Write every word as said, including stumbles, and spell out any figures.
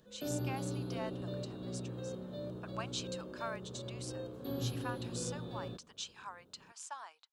She scarcely dared look at her mistress, but when she took courage to do so, she found her so white that she hurried to her side.